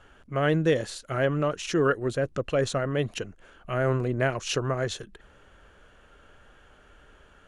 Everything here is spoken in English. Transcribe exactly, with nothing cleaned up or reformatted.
Mind this, I am not sure it was at the place I mention. I only now surmise it.